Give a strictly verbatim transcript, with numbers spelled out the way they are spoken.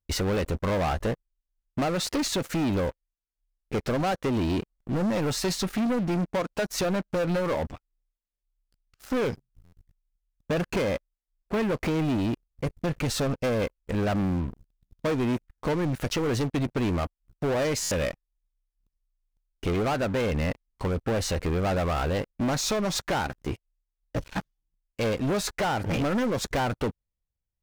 e se volete provate, ma lo stesso filo che trovate lì non è lo stesso filo di importazione per l'Europa. Sì. Perché quello che è lì è perché son, è la, poi vedi, come mi facevo l'esempio di prima, può essere che vi vada bene, come può essere che vi vada male, ma sono scarti. E lo scarto, ma non è uno scarto